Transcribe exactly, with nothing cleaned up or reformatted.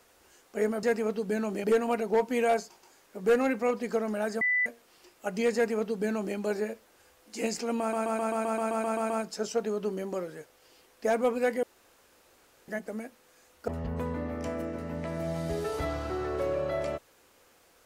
પછી અમે હજારથી વધુ બહેનો બહેનો માટે ગોપીરાસ બહેનોની પ્રવૃત્તિ કરવા માટે આજે અઢી હજારથી વધુ બહેનો મેમ્બર છે. જેન્ટ્સ ક્લબમાં છસોથી વધુ મેમ્બરો છે. ત્યારબાદ બધા કે કાંઈક તમે